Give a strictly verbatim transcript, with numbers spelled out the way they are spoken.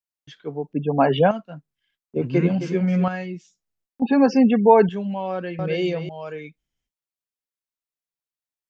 acho que eu vou pedir uma janta. Eu uhum, queria um queria filme um mais... Um filme assim de boa, de uma hora e uma meia, hora e meia, uma hora e...